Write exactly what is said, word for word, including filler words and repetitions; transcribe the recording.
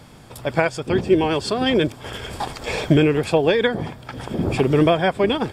I passed the thirteen mile sign, and a minute or so later, should have been about halfway done.